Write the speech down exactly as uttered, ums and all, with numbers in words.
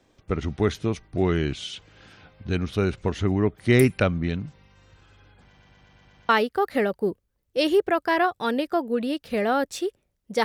presupuestos, pues den ustedes por seguro que hay también ପାଇକ ଖେଳକୁ ଏହି ପ୍ରକାର ଅନେକ ଗୁଡ଼ିଏ ଖେଳ ଅଛି